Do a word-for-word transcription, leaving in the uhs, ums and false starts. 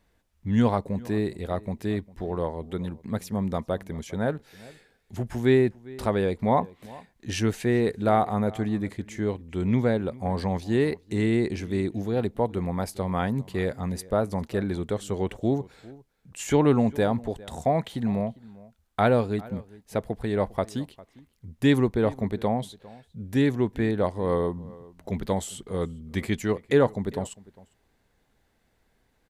mieux raconter et raconter pour leur donner le maximum d'impact émotionnel, vous pouvez travailler avec moi. Je fais là un atelier d'écriture de nouvelles en janvier et je vais ouvrir les portes de mon mastermind, qui est un espace dans lequel les auteurs se retrouvent sur le long terme pour tranquillement, à leur rythme, s'approprier leurs pratiques, développer leurs compétences, développer leurs euh, compétences euh, d'écriture et leurs compétences